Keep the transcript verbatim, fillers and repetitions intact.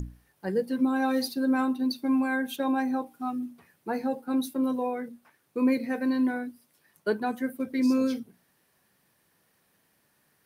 I lifted my eyes to the mountains, from where shall my help come? My help comes from the Lord, who made heaven and earth. Let not your foot be moved.